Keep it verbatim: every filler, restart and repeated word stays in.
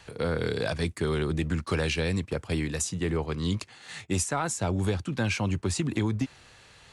euh, avec euh, au début le collagène, et puis après il y a eu l'acide hyaluronique. Et ça, ça a ouvert tout un champ du possible. Et au début